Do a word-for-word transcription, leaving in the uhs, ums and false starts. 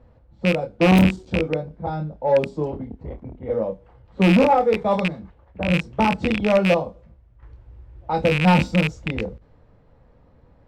so that those children can also be taken care of. So you have a government that is matching your love at a national scale.